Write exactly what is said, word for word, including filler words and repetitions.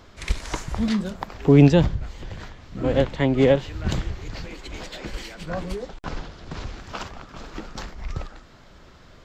पुगिन्छ यार thank you यार